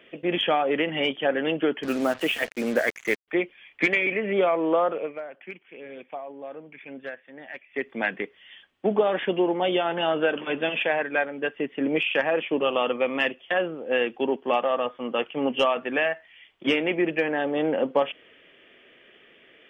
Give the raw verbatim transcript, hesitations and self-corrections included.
bir şairin heykelinin götürülməsi şəklində əks etdi. Güneyli ziyalılar və Türk e, fəalların düşüncəsini əks etmədi. Bu qarşıdurma, yəni Azərbaycan şəhərlərində seçilmiş şəhər şuraları və mərkəz e, qrupları arasındakı mücadilə yeni bir dönəmin baş